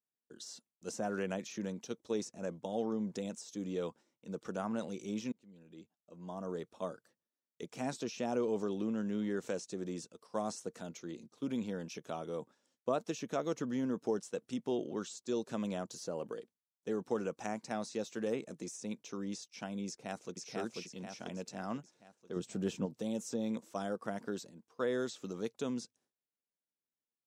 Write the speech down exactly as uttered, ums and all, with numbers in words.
The Saturday night shooting took place at a ballroom dance studio in the predominantly Asian community of Monterey Park. It cast a shadow over Lunar New Year festivities across the country, including here in Chicago, but the Chicago Tribune reports that people were still coming out to celebrate. They reported a packed house yesterday at the Saint Therese Chinese Catholic Church Catholics, in Catholics, Chinatown. Catholics, Catholics, there was traditional dancing, firecrackers, and prayers for the victims.